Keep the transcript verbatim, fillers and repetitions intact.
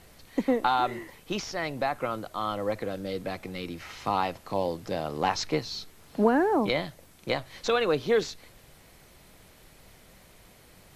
um, he sang background on a record I made back in eighty-five called uh, Last Kiss. Wow. Yeah, yeah. So anyway, here's